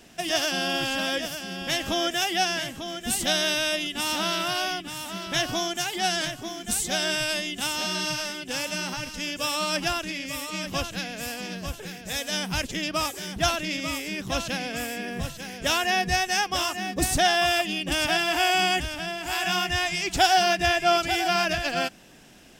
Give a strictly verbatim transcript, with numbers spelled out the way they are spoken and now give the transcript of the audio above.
میخونه حسینم میخونه حسینم دل هر کی با یاری خوشه دل هر کی با یاری خوشه یار دل ما حسینه هرانه ای که دلو میبره